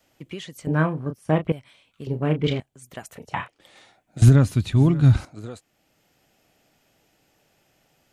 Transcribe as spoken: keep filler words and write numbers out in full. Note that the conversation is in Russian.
И пишите нам в WhatsApp или Viber. Здравствуйте. Здравствуйте, Ольга. Здравствуйте.